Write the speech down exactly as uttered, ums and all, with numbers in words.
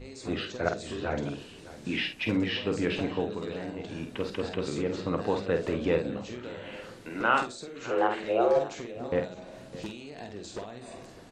Misliš za njih i čimiš dobiješ njihovo povjerenje i to, to, to jednostavno postajete jedno. Na, na filmu